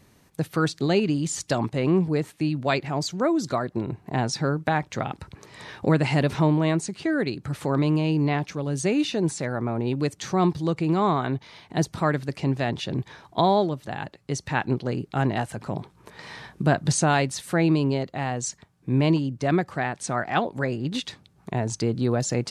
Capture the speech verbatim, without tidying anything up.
The First Lady stumping with the White House Rose Garden as her backdrop. Or the head of Homeland Security performing a naturalization ceremony with Trump looking on as part of the convention. All of that is patently unethical. But besides framing it as many Democrats are outraged, as did U S A